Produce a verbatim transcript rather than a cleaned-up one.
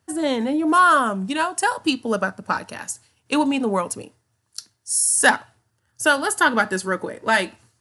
cousin and your mom, you know, tell people about the podcast. It would mean the world to me. So, so let's talk about this real quick. Like,